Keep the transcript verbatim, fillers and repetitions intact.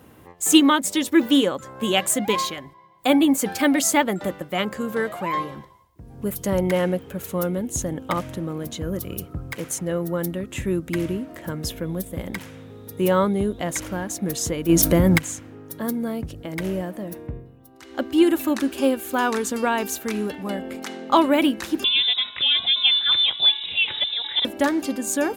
Sea Monsters Revealed, the exhibition, ending September seventh at the Vancouver Aquarium. With dynamic performance and optimal agility, it's no wonder true beauty comes from within. The all-new S-Class Mercedes-Benz, unlike any other. A beautiful bouquet of flowers arrives for you at work. Already, people have done to deserve